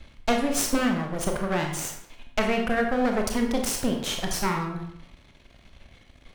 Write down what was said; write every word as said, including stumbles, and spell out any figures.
Every smile was a caress, every gurgle of attempted speech a song.